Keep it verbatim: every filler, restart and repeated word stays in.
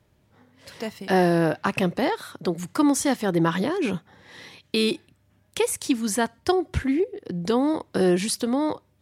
Tout à fait. Euh, à Quimper. Donc, vous commencez à faire des mariages. Et qu'est-ce qui vous a tant plu dans, euh, justement,